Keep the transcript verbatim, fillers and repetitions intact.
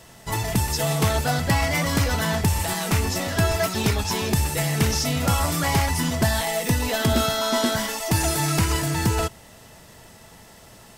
ちょうど出れるよな単純な気持ち電子音で伝えるよ